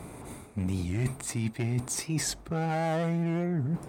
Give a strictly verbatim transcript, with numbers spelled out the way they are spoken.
The itsy bitsy spider